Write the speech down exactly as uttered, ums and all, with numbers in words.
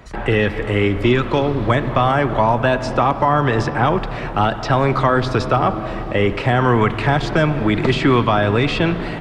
If a vehicle went by while that stop arm is out, uh, telling cars to stop, a camera would catch them, we'd issue a violation,